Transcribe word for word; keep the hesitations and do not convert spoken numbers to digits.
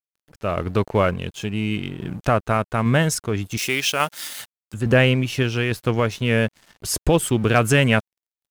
tak, dokładnie. Czyli ta, ta, ta męskość dzisiejsza, wydaje mi się, że jest to właśnie sposób radzenia